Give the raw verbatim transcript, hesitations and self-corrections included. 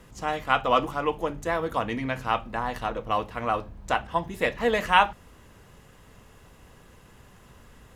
ใช่ครับแต่ว่าลูกค้ารบกวนแจ้งไว้ก่อนนิดนึงนะครับได้ครับเดี๋ยวเราทางเราจัดห้องพิเศษให้เลยครับ